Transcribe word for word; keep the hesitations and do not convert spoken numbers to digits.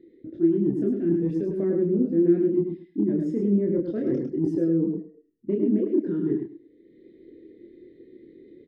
playing, and sometimes they're so far removed, they're not even, you know, sitting near the player, and so they didn't make a comment.